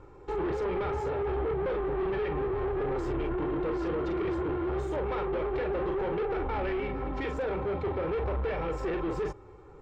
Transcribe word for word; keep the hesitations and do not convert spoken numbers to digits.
Distribuição em massa, o banco do milênio, o nascimento do terceiro anticristo, somado à queda do cometa Halley, fizeram com que o planeta Terra se reduzisse